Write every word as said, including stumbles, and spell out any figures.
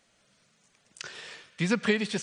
Diese Predigt ist